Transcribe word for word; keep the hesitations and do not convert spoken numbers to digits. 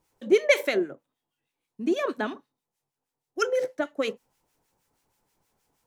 dinde fello ndiyam ɗam ɓulirta koye